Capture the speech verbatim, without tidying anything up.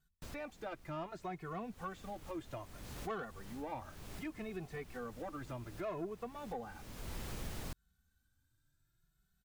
Stamps dot com is like your own personal post office, wherever you are. You can even take care of orders on the go with the mobile app.